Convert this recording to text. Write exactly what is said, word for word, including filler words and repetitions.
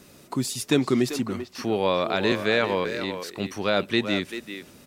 écosystème comestible pour euh, aller vers euh, ce qu'on pourrait appeler des